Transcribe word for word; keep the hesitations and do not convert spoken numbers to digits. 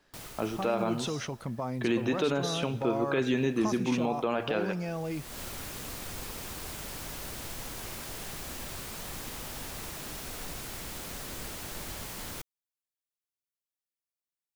ajouta Aramis, que les détonations peuvent occasionner des éboulements dans la caverne.